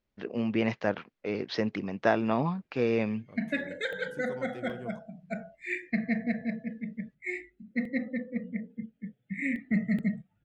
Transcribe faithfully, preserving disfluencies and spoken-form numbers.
un bienestar, eh, sentimental, ¿no? Que Okey. Sí, como te digo yo